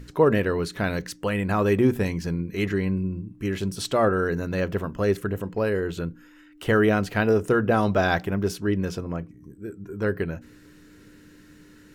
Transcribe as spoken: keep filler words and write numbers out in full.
The coordinator was kind of explaining how they do things, and Adrian Peterson's a starter, and then they have different plays for different players, and Kerryon's kind of the third down back. And I'm just reading this, and I'm like, they're gonna